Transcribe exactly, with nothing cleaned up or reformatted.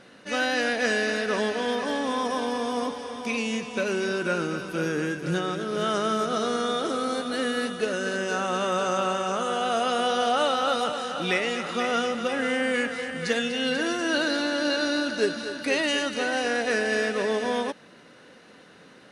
गैरों की तरफ ध्यान गया, ले खबर जल्द के